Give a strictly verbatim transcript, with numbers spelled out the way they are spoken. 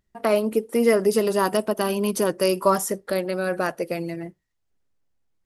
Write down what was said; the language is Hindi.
टाइम कितनी जल्दी चले जाता है, पता ही नहीं चलता है गॉसिप करने में और बातें करने में।